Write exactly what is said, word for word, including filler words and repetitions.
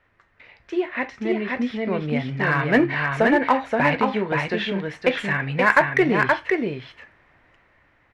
Die hat die nämlich hat nicht nämlich nur mehr nicht Namen, Namen, sondern auch beide juristischen Examina abgelegt. abgelegt.